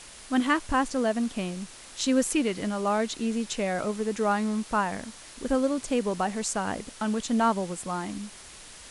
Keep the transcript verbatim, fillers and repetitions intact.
When half-past eleven came, she was seated in a large easy chair over the drawing-room fire, with a little table by her side, on which a novel was lying.